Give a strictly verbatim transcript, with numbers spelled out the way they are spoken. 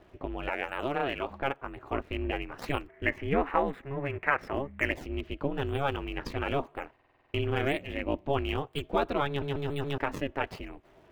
como la ganadora del Oscar a Mejor Film de Animación. Le siguió House Moving Castle, que le significó una nueva nominación al Oscar. En dos mil nueve llegó Ponyo y cuatro años Kase Tachino.